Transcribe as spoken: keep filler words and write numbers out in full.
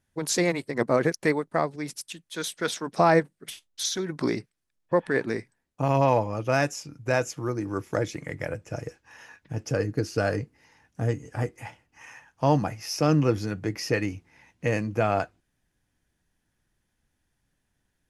wouldn't say anything about it. They would probably just just reply suitably, appropriately. Oh, that's that's really refreshing, I gotta tell you. I tell you, because I, I, I, oh, my son lives in a big city, and uh,